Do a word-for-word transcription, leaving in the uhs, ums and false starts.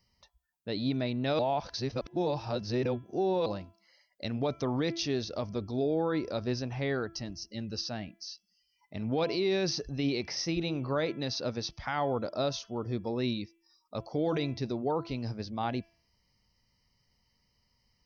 that ye may know and what the riches of the glory of His inheritance in the saints, and what is the exceeding greatness of His power to usward who believe, according to the working of His mighty